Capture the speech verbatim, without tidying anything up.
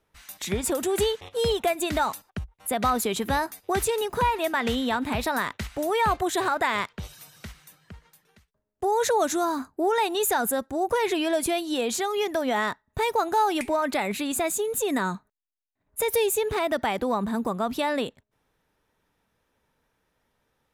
直球出击，一杆进洞。在暴雪时分，我劝你快点把林一阳抬上来，不要不识好歹。不是我说，吴磊你小子不愧是娱乐圈野生运动员，拍广告也不忘展示一下新技能。在最新拍的百度网盘广告片里，